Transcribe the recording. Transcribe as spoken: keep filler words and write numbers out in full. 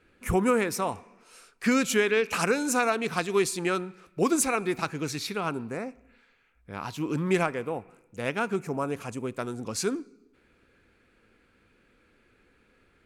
교묘해서 그 죄를 다른 사람이 가지고 있으면 모든 사람들이 다 그것을 싫어하는데 아주 은밀하게도 내가 그 교만을 가지고 있다는 것은